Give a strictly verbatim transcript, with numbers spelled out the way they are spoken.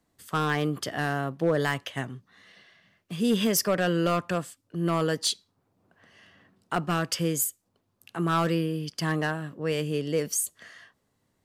find a boy like him. He has got a lot of knowledge about his Maori tanga where he lives.